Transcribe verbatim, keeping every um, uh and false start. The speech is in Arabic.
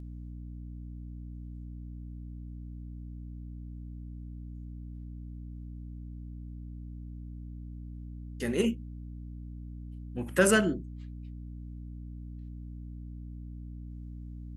كان ايه؟ مبتذل.